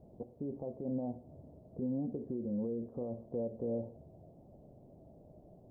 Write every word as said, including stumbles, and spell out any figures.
Let's see if I can uh, do an amplitude reading way across that uh,